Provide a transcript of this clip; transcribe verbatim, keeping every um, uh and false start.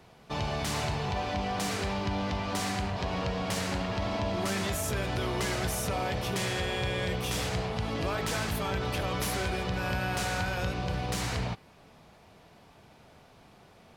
Find comfort in that.